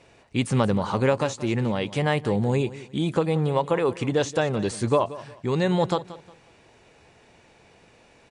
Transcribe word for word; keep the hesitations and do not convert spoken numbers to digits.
いつまでもはぐらかしているのはいけないと思い、いい加減に別れを切り出したいのですが、よねんも経っ